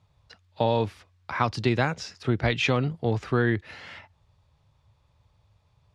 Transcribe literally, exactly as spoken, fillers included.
of how to do that through Patreon or through